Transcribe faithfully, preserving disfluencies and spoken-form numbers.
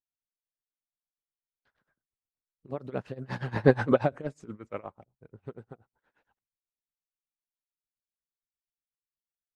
برضه الأفلام باكسّل بصراحة.